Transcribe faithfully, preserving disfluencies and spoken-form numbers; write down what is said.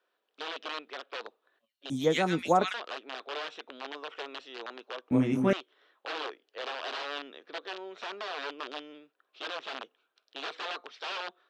No le quiero limpiar todo. Y Y llega a llega a mi mi cuarto cuarto, like, me acuerdo hace como unos dos, tres meses llegó a mi cuarto me y dijo: "Hey", oye, era era un creo que era un Sunday o un un Hero Sunday. Y yo estaba acostado